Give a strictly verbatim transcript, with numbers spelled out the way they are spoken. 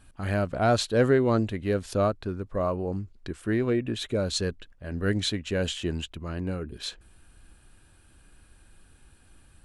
I have asked everyone to give thought to the problem, to freely discuss it, and bring suggestions to my notice.